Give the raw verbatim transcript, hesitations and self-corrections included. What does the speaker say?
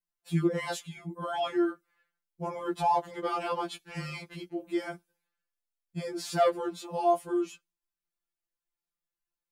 to ask you earlier when we were talking about how much pay people get in severance offers.